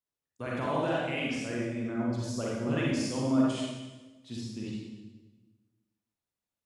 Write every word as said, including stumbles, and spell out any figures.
Like, all that angst, I you know, just, like, letting so much just the